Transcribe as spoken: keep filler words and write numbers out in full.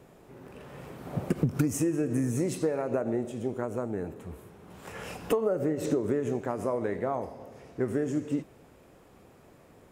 precisa desesperadamente de um casamento. Toda vez que eu vejo um casal legal, eu vejo que